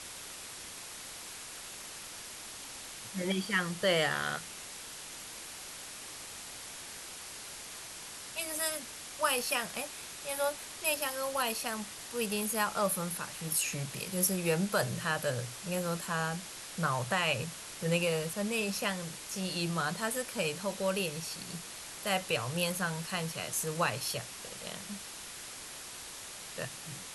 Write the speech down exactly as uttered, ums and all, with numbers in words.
很内向，对啊，因为就是外向，哎，应该说内向跟外向不一定是要二分法去区别，就是原本他的应该说他脑袋的那个在内向基因嘛，它是可以透过练习，在表面上看起来是外向的这样。对。